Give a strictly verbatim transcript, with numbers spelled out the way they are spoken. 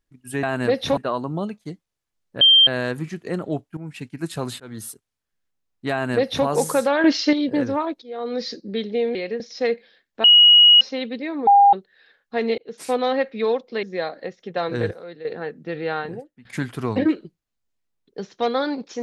bir düzey yani Ve çok. fayda alınmalı ki e, vücut en optimum şekilde çalışabilsin. Yani Ve çok o faz kadar şeyiniz evet. var ki yanlış bildiğim yeriz. Şey, ben şeyi biliyor musun? Hani ıspanağı hep yoğurtlayız ya, eskiden beri Evet. öyledir Evet. yani. Bir kültür olmuş. Ispanağın